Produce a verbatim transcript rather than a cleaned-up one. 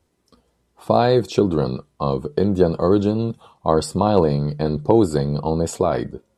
Five children of Indian origin are smiling and posing on a slide.